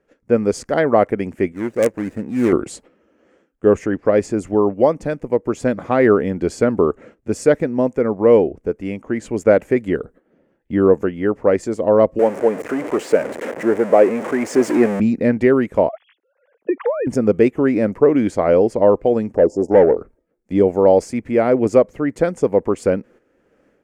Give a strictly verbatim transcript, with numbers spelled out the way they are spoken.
than the skyrocketing figures of recent years. Grocery prices were one-tenth of a percent higher in December, the second month in a row that the increase was that figure. Year-over-year prices are up one point three percent, driven by increases in meat and dairy costs. Declines in the bakery and produce aisles are pulling prices lower. The overall C P I was up three-tenths of a percent,